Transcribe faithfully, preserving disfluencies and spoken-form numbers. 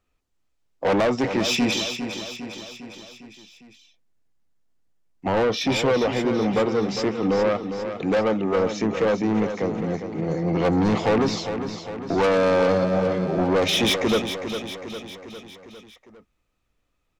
ولا قصدك الشيش؟ ما هو الشيش هو الوحيد اللي مبرزل بالسيف، اللي هو اللعبة اللي بيبقى لابسين فيها دي متك- مت- متغميين خالص و... وبيبقى الشيش كده.